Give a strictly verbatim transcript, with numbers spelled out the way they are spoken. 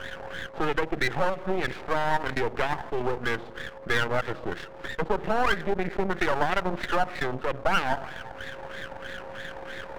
so that they can be healthy and strong and be a gospel witness there in Ephesus. And so Paul is giving Timothy a lot of instructions about